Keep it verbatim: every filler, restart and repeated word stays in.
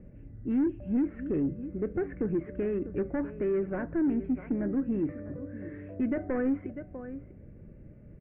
E risquei. Depois que eu risquei, eu cortei exatamente em cima do risco. E depois... E depois